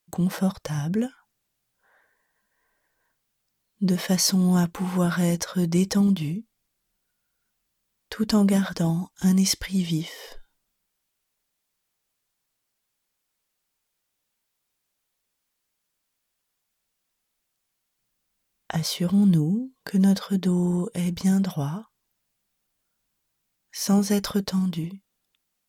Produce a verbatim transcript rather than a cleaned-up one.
confortable, de façon à pouvoir être détendu, tout en gardant un esprit vif. Assurons-nous que notre dos est bien droit, sans être tendu,